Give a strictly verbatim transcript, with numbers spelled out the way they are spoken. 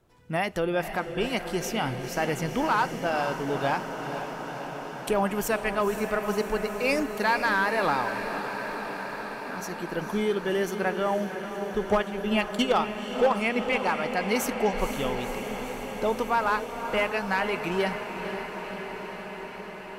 né? Então ele vai ficar bem aqui assim, ó, essa área assim, do lado da, do lugar, que é onde você vai pegar o item para você poder entrar na área lá, ó. Isso aqui tranquilo, beleza, dragão. Tu pode vir aqui, ó, correndo e pegar, vai estar nesse corpo aqui, ó, o item. Então tu vai lá, pega na alegria.